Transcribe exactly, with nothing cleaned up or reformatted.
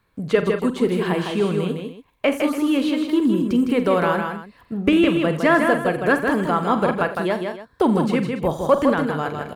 جب کچھ رہائشیوں نے ایسوسی ایشن کی میٹنگ کے دوران بے وجہ زبردست ہنگامہ برپا کیا تو مجھے بہت ناگوار لگا۔